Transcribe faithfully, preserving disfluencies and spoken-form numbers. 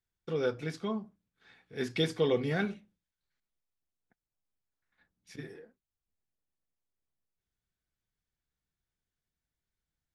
Centro de Atlisco, es que es colonial. Sí,